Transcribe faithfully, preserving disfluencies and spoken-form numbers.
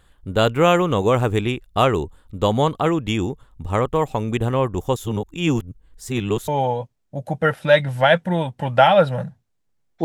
দাদৰা আৰু নগৰ হাভেলী আৰু দমন আৰু দিউ ভাৰতৰ সংবিধানৰ দুশ চৌৰানব্বৈ ই ocupar flag vai pro, pro Dallas, mano?